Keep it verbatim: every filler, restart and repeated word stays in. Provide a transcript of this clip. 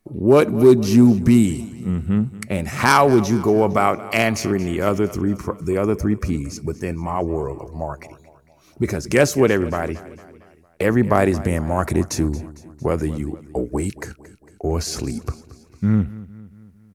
what would you be, mm-hmm. and how would you go about answering the other three the other three P's within my world of marketing? Because guess what, everybody? Everybody's being marketed to, whether you awake or asleep. Mm.